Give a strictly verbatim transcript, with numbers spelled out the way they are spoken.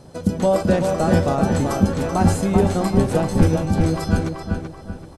Modesta parte, mas se eu não desafiar